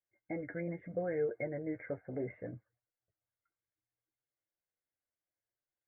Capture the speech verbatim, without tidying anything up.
and greenish blue in a neutral solution.